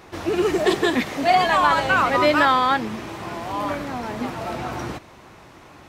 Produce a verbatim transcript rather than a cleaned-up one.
ไม่ได้นอนไม่ได้นอน